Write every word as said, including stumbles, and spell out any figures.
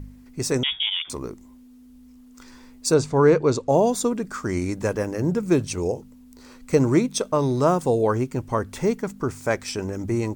He's saying absolute. He says, for it was also decreed that an individual can reach a level where he can partake of perfection and be